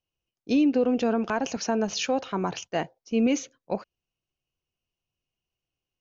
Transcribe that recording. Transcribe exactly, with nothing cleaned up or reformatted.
Ийм дүрм журам гарал угсаанаас шууд хамааралтай. Тиймээс уг